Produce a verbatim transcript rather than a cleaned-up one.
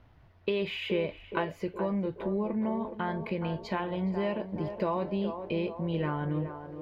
Esce al secondo turno anche nei challenger di Todi e Milano.